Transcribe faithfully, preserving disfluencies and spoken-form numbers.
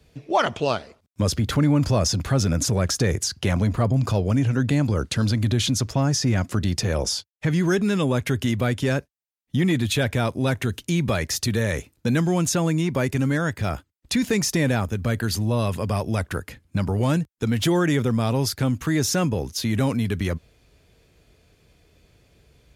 What a play. Must be twenty-one plus and present in select states. Gambling problem? Call one eight hundred gambler. Terms and conditions apply. See app for details. Have you ridden an electric e-bike yet? You need to check out Lectric E-Bikes today, the number one selling e-bike in America. Two things stand out that bikers love about Lectric. Number one, the majority of their models come pre-assembled, so you don't need to be a